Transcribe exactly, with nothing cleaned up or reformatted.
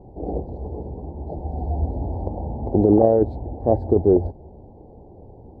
and the large practical boot.